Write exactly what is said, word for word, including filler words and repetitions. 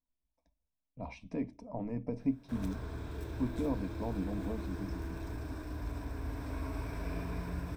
L'architecte en est Patrick Quillier, auteur des plans de nombreuses édifications.